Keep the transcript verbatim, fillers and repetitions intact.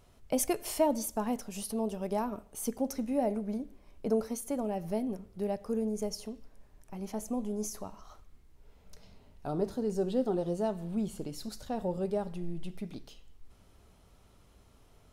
Est-ce que faire disparaître justement du regard, c'est contribuer à l'oubli et donc rester dans la veine de la colonisation, à l'effacement d'une histoire? Alors mettre des objets dans les réserves, oui, c'est les soustraire au regard du, du public.